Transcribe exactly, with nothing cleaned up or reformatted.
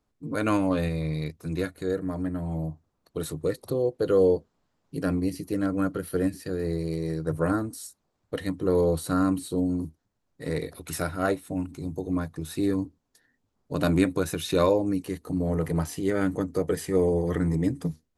Bueno, eh, tendrías que ver más o menos tu presupuesto, pero y también si tienes alguna preferencia de, de brands, por ejemplo, Samsung, eh, o quizás iPhone, que es un poco más exclusivo, o también puede ser Xiaomi, que es como lo que más se lleva en cuanto a precio-rendimiento.